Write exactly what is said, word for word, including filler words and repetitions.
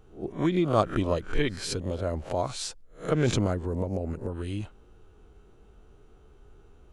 "We need not be like pigs," said Madame Foss. "Come into my room a moment, Marie."